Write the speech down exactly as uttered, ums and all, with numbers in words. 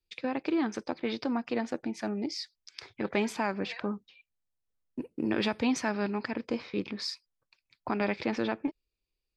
que eu era criança. Tu acredita uma criança pensando nisso? Eu pensava, tipo, eu já pensava, eu não quero ter filhos. Quando eu era criança, eu já pensava.